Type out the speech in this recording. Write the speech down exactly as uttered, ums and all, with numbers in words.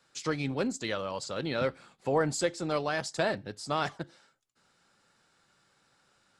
stringing wins together all of a sudden. You know, they're four and six in their last ten. It's not.